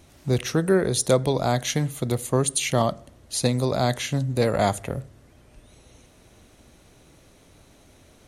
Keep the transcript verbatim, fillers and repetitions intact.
The trigger is double action for the first shot, single action thereafter.